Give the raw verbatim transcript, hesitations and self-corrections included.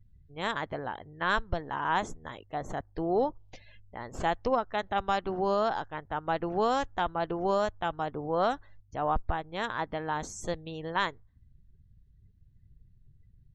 nya adalah enam belas naikkan satu. Dan satu akan tambah dua, akan tambah dua, tambah dua, tambah dua. Jawapannya adalah sembilan.